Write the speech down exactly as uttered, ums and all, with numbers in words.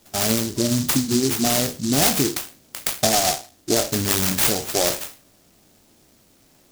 I am going to use my magic uh, weaponry and so forth.